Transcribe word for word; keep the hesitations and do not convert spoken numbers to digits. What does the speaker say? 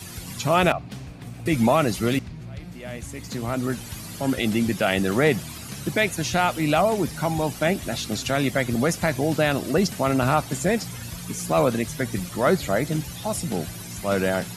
China. Big miners really saved the A S X two hundred from ending the day in the red. The banks are sharply lower, with Commonwealth Bank, National Australia Bank and Westpac all down at least one point five percent. The slower than expected growth rate and possible slowdown